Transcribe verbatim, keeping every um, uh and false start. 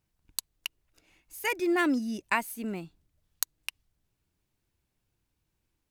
Se ɖi nam yi asime.